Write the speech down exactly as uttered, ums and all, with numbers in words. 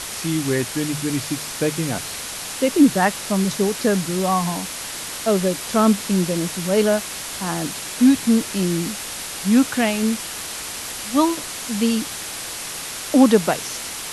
see where twenty twenty-six is taking us. Stepping back from the short-term brouhaha over Trump in Venezuela and Putin in Ukraine, will the order-based